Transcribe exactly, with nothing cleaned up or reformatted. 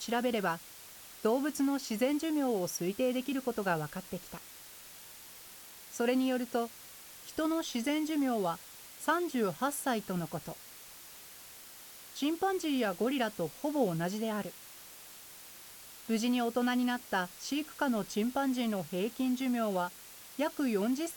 調べれば、動物の自然寿命を推定できることが分かってきた。それによると、人の自然寿命はさんじゅうはっさいとのこと。チンパンジーやゴリラとほぼ同じである。無事に大人になった飼育下のチンパンジーの平均寿命は約よんじゅっ